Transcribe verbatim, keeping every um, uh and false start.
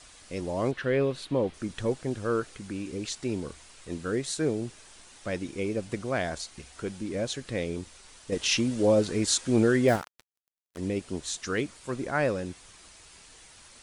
A long trail of smoke betokened her to be a steamer, and very soon, by the aid of the glass, it could be ascertained that she was a schooner yacht, and making straight for the island